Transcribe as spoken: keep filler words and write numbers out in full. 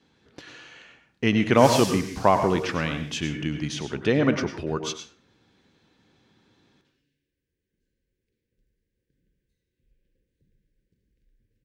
And you can also be properly trained to do these sort of damage reports.